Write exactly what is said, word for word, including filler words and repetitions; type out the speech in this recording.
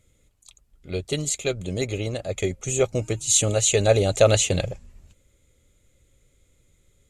Le Tennis Club de Mégrine accueille plusieurs compétitions nationales et internationales.